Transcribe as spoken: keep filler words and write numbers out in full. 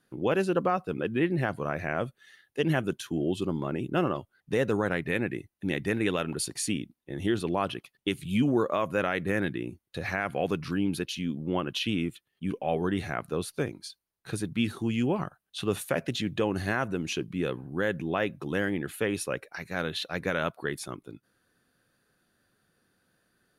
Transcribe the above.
What is it about them? They didn't have what I have. They didn't have the tools or the money. No, no, no. They had the right identity, and the identity allowed them to succeed. And here's the logic. If you were of that identity to have all the dreams that you want achieved, you'd already have those things because it'd be who you are. So the fact that you don't have them should be a red light glaring in your face like, I gotta, I gotta upgrade something.